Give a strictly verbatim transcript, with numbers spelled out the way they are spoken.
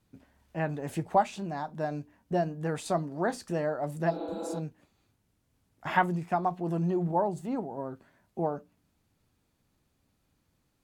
And if you question that, then then there's some risk there of that person having to come up with a new worldview or or